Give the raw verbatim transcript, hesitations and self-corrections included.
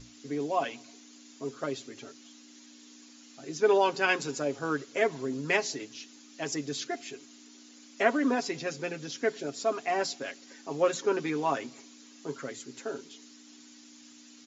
to be like when Christ returns. It's been a long time since I've heard every message as a description. Every message has been a description of some aspect of what it's going to be like when Christ returns.